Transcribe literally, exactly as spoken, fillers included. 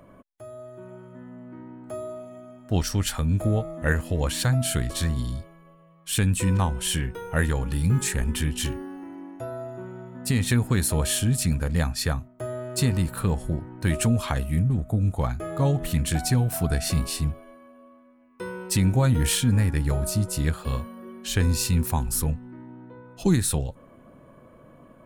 不出城郭而获山水之宜，身居闹市而有灵泉之志。健身会所实景的亮相，建立客户对中海云路公馆高品质交付的信心。景观与室内的有机结合，身心放松。会所